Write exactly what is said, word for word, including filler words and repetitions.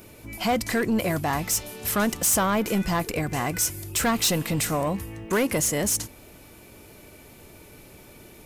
head curtain airbags, front side impact airbags, traction control, brake assist,